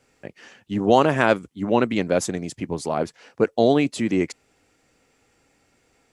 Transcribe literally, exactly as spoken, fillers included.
You want to have, you want to be invested in these people's lives, but only to the extent